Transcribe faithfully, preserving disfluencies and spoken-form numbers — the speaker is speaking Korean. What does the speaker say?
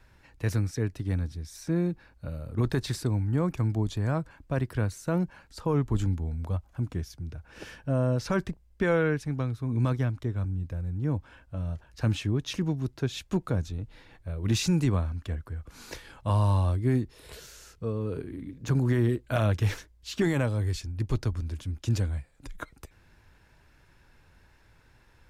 대성 셀틱 에너지스, 어, 롯데 칠성음료, 경보제약, 파리크라상, 서울보증보험과 함께했습니다. 어, 설 특별 생방송 음악이 함께 갑니다는요. 어, 잠시 후 칠 부부터 십 부까지 어, 우리 신디와 함께 할 거예요. 아, 이게 어, 전국에 아, 이게 시경에 나가 계신 리포터분들 좀 긴장해야 될 것 같아요.